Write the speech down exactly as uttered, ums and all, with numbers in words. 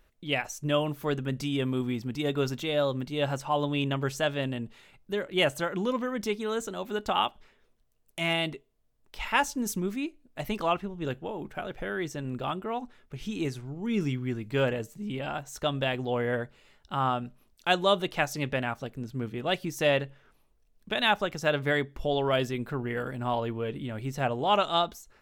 Yes, known for the Madea movies. Madea Goes to Jail. Madea has Halloween number seven, and they're yes, they're a little bit ridiculous and over the top. And cast in this movie, I think a lot of people will be like, "Whoa, Tyler Perry's in Gone Girl," but he is really, really good as the uh, scumbag lawyer. Um, I love the casting of Ben Affleck in this movie. Like you said, Ben Affleck has had a very polarizing career in Hollywood. You know, he's had a lot of ups,